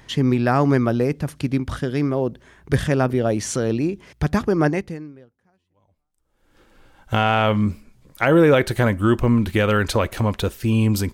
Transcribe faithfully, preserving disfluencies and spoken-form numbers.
שמילא וממלא תפקידים בכירים מאוד בחיל האוויר הישראלי. פתח במנהטן מרכז... Um, I really like to kind of group them together until I come up to themes and